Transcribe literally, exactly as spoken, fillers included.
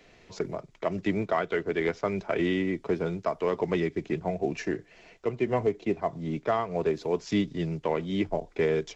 食物，咁點解對佢哋嘅身體佢想達到一個乜嘢嘅健康好處？咁點樣去結合而家我哋所知現代醫學嘅